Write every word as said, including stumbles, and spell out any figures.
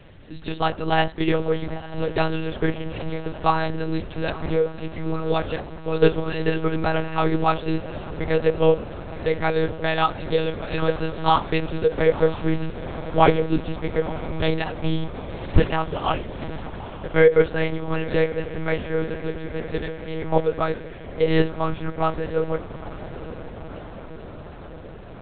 just like the last video where you can look down in the description and you can find the link to that video if you want to watch it. For this one, it doesn't really matter how you watch this because they both, they kind of ran out together. But anyways, let's not get into the very first reason why your Bluetooth speaker may not be putting out the audio. The very first thing you want to check is to make sure that the Bluetooth exhibit any mobile device it is functioning properly.